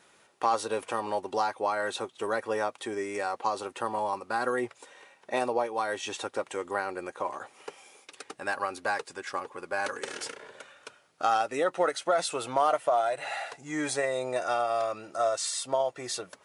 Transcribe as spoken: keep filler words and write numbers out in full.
positive terminal, the black wire is hooked directly up to the uh, positive terminal on the battery, and the white wire is just hooked up to a ground in the car. And that runs back to the trunk where the battery is. Uh, the Airport Express was modified using um, a small piece of